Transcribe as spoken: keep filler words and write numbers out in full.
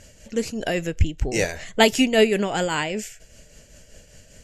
looking over people. Yeah. Like, you know you're not alive.